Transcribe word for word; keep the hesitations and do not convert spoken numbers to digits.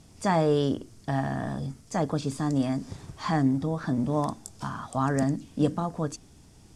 在呃在过去三年，很多很多啊华人，也包括